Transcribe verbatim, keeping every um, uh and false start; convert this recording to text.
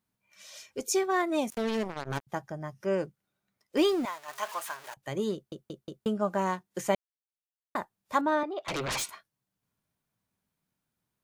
うちはね、そういうのは全くなく、ウインナーがタコさんだったり、リンゴがウサギがたまにありました。